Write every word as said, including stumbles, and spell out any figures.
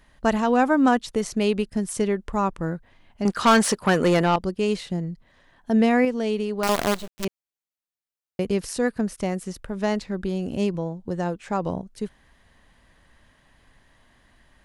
But however much this may be considered proper, and consequently an obligation, a married lady well educated, if circumstances prevent her being able, without trouble, to